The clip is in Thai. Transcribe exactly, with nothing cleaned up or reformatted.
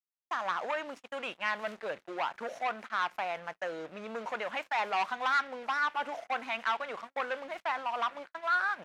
สาระเว้ยมึงคิดดูดิงานวันเกิดกูอะทุกคนพาแฟนมาเจอมีมึงคนเดียวให้แฟนรอข้างล่างมึงบ้าป่ะทุกคนแฮงเอาท์กันอยู่ข้างบนแล้วมึงให้แฟนรอรับมึงข้างล่าง